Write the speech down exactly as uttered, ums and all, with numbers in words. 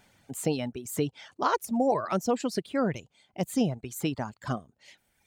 C N B C. Lots more on Social Security at C N B C dot com.